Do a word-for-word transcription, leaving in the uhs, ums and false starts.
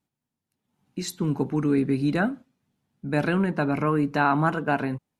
Hiztun kopuruei begira, berrehun eta berrogeita hamargarren